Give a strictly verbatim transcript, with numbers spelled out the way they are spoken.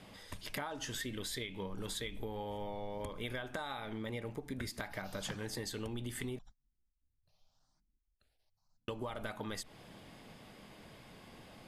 Il calcio sì, lo seguo, lo seguo in realtà in maniera un po' più distaccata, cioè nel senso non mi definisco, lo guarda come